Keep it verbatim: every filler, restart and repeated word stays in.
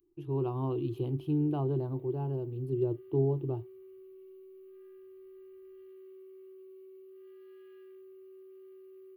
出，然后以前听到这两个国家的名字比较多，对吧？